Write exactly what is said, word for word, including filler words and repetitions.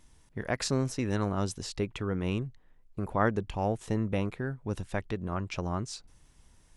"Your Excellency then allows the stake to remain?" inquired the tall, thin banker with affected nonchalance.